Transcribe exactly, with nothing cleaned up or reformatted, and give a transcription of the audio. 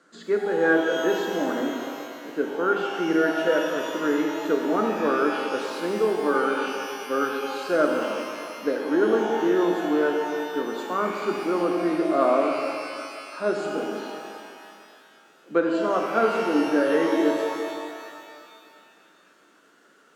Skip ahead this morning to First Peter chapter three, to one verse, a single verse, verse seven, that really deals with the responsibility of husbands. But it's not husband day, it's